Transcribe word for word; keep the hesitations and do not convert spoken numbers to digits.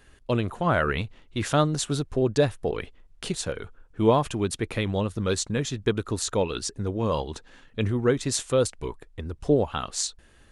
On inquiry, he found this was a poor deaf boy, Kitto, who afterwards became one of the most noted biblical scholars in the world, and who wrote his first book in the poorhouse.